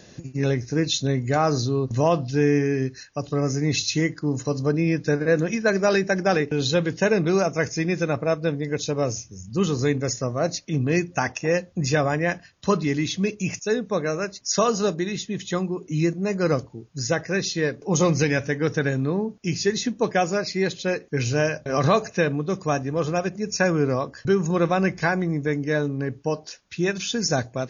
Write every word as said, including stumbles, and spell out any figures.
elektrycznej, gazu, wody, odprowadzenie ścieków, odzwonienie terenu i tak dalej, i tak dalej. Żeby teren był atrakcyjny, to naprawdę w niego trzeba dużo zainwestować i my takie działania podjęliśmy i chcemy pokazać, co zrobiliśmy w ciągu jednego roku w zakresie urządzenia tego terenu i chcieliśmy pokazać jeszcze, że rok temu dokładnie, może nawet nie cały rok, był wmurowany kamień węgielny pod pierwszy zakład,